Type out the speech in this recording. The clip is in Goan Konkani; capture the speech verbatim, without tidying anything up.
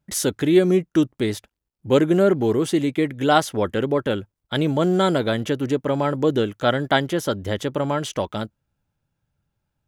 सक्रिय मीठ toothpaste, Bergner borosilicate glass water bottle आनी मन्ना नगांचें तुजें प्रमाण बदल कारण तांचें सद्याचें प्रमाण स्टॉकांत